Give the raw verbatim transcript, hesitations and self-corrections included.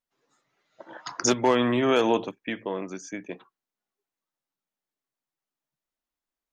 The boy knew a lot of people in the city.